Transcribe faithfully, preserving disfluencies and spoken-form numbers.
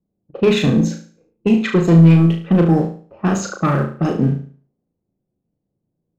locations, each with a named pinnable taskbar button.